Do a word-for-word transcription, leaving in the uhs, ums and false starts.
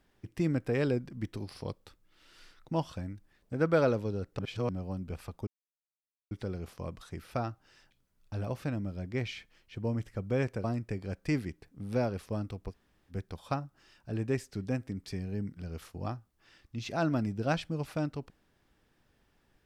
להתאים את הילד בתרופות. כמו כן, נדבר על עבודת בשעות מירון בפקולטה לרפואה בחיפה, על האופן המרגש שבו מתקבלת הרפואה האינטגרטיבית והרפואה האנתרופוסופית בתוכה על ידי סטודנטים צעירים לרפואה. נשאל מה נדרש מרופא אנתרופוסופי